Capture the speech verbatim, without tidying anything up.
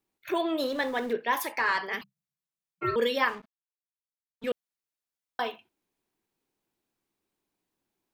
พรุ่งนี้มันวันหยุดราชการนะรู้หรือยังหยุดด้วย